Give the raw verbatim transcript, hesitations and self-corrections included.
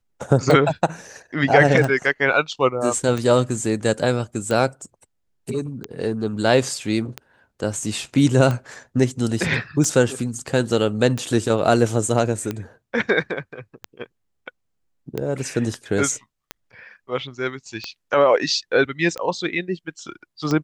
Also, irgendwie gar Ah ja, keine, gar keinen Ansporn das haben. habe ich auch gesehen. Der hat einfach gesagt in, in einem Livestream, dass die Spieler nicht nur nicht Fußball spielen können, sondern menschlich auch alle Versager sind. Ja, das finde ich Das Chris. war schon sehr witzig. Aber ich, äh, bei mir ist auch so ähnlich mit so, so